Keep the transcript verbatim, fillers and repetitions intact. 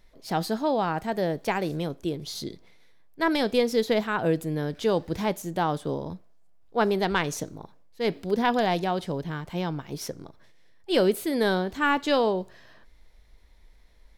小时候啊，他的家里没有电视，那没有电视，所以他儿子呢就不太知道说外面在卖什么，所以不太会来要求他他要买什么。有一次呢，他就